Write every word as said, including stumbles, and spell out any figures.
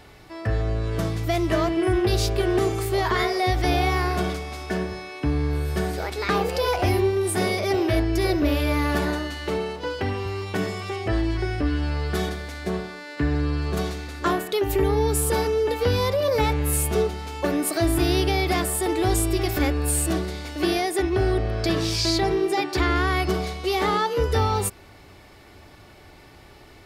Wenn dort nun nicht genug für alle wär, dort auf der Insel im Mittelmeer. Auf dem Floß sind wir die Letzten, unsere Segel, das sind lustige Fetzen. Wir sind mutig schon seit Tagen, wir haben Durst.